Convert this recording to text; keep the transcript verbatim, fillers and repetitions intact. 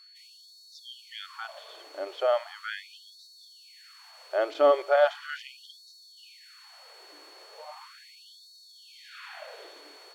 and some evangelists, and some pastors